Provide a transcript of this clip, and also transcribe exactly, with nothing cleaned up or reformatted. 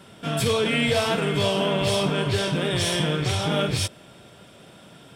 توی ارباب دل من